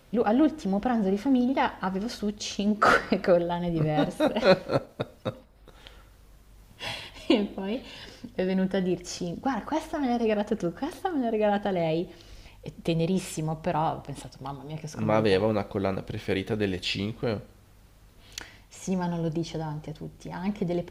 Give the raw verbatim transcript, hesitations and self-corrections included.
All'ultimo pranzo di famiglia avevo su cinque collane diverse. E poi è venuto a dirci: guarda, questa me l'hai regalata tu, questa me l'ha regalata lei. È tenerissimo, però ho pensato, mamma mia che scomodo. Ma aveva una collana preferita delle cinque? Sì, ma non lo dice davanti a tutti, ha anche delle